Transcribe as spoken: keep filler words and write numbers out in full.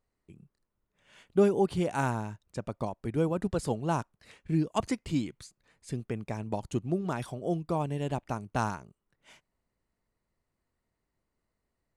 โดย โอ เค อาร์ จะประกอบไปด้วยวัตถุประสงค์หลักหรือ Objectives ซึ่งเป็นการบอกจุดมุ่งหมายขององค์กรในระดับต่างๆ